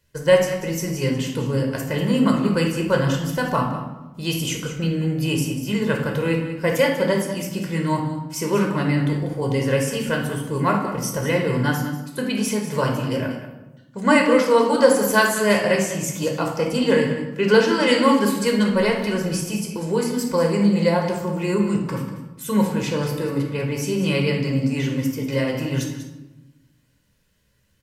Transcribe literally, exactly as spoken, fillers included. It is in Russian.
Создать прецедент, чтобы остальные могли пойти по нашим стопам. Есть еще как минимум десять дилеров, которые хотят подать иски к Рено. Всего же к моменту ухода из России французскую марку представляли у нас сто пятьдесят два дилера. В мае прошлого года Ассоциация «Российские автодилеры» предложила Рено в досудебном порядке возместить восемь с половиной миллиардов рублей убытков. Сумма включала стоимость приобретения и аренды недвижимости для дилерств